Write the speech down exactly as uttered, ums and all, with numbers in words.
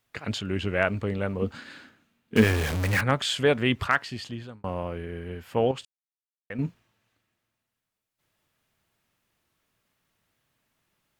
grænseløse verden på en eller anden måde. Øh, men jeg har nok svært ved i praksis ligesom at øh, forestille.